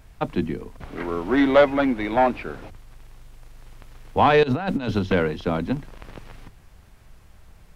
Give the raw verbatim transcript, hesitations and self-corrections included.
interrupted you? We were re-leveling the launcher. Why is that necessary, Sergeant?